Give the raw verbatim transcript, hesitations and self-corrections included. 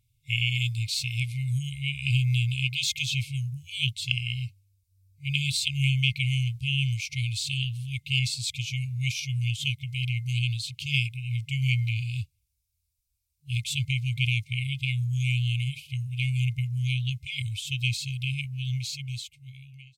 And like say if you're and then I guess because if you're royalty, you're not sitting around making your own polymers trying to solve cases because you wish you were Encyclopedia Brown as a kid. You're doing uh, like some people get up here, they're royal on Earth, they want to be royal up here. So they said, hey, well, let me see this.